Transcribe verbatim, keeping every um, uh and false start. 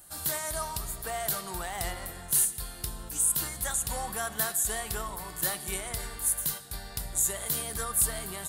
Pero, pero no jest. I spytasz Boga, dlaczego tak jest, że nie doceniasz